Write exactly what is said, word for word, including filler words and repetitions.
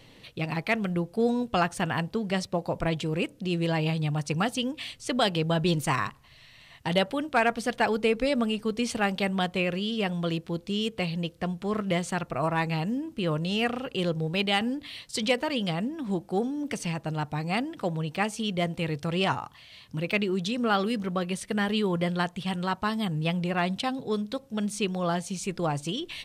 yang akan mendukung pelaksanaan tugas pokok prajurit di wilayahnya masing-masing sebagai Babinsa. Adapun para peserta U T P mengikuti serangkaian materi yang meliputi teknik tempur dasar perorangan, pionir, ilmu medan, senjata ringan, hukum, kesehatan lapangan, komunikasi, dan teritorial. Mereka diuji melalui berbagai skenario dan latihan lapangan yang dirancang untuk mensimulasi situasi